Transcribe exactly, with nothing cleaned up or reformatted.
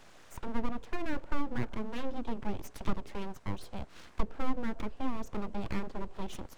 So we're going to turn our probe marker ninety degrees to do the transverse fit. The probe marker here is going to be onto the patient's